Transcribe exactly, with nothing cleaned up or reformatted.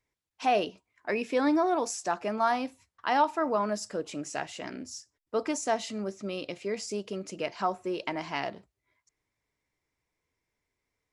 Hey, are you feeling a little stuck in life? I offer wellness coaching sessions. Book a session with me if you're seeking to get healthy and ahead.